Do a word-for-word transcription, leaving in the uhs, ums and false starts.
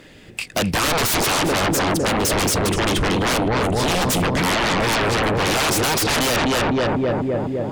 Adonis' offense has been this way since twenty twenty-one. Yeah, yeah, yeah, yeah, yeah, yeah.